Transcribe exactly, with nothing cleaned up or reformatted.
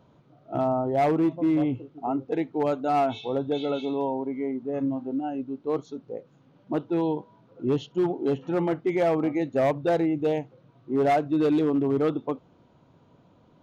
ಯಾವ ರೀತಿ ಆಂತರಿಕವಾದ ಒಳಜಗಳಗಳು ಅವರಿಗೆ ಇದೆ ಅನ್ನೋದನ್ನ ಇದು ತೋರಿಸುತ್ತೆ ಮತ್ತು ಎಷ್ಟು ಎಷ್ಟರ ಮಟ್ಟಿಗೆ ಅವರಿಗೆ ಜವಾಬ್ದಾರಿ ಇದೆ ಈ ರಾಜ್ಯದಲ್ಲಿ ಒಂದು ವಿರೋಧ ಪಕ್ಷ